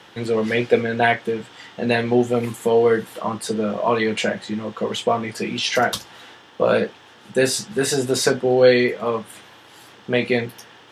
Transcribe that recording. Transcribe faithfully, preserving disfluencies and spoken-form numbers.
or make them inactive, and then move them forward onto the audio tracks, you know, corresponding to each track. But this this is the simple way of making